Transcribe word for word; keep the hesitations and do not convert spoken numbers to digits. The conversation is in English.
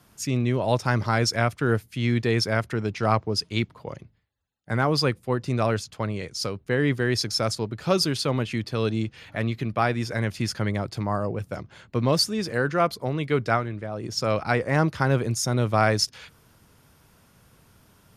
seen new all-time highs after a few days after the drop was ApeCoin. And that was like fourteen dollars to twenty-eight. So very, very successful because there's so much utility and you can buy these N F Ts coming out tomorrow with them. But most of these airdrops only go down in value. So I am kind of incentivized